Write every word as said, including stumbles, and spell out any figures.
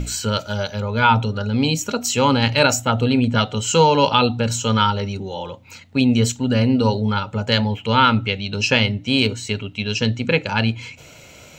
eh, erogato dall'amministrazione era stato limitato solo al personale di ruolo, quindi escludendo una platea molto ampia di docenti, ossia tutti i docenti precari,